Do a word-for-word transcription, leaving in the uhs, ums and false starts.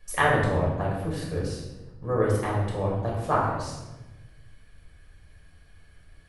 amator like Fusfus, rurus amator like Flaccus.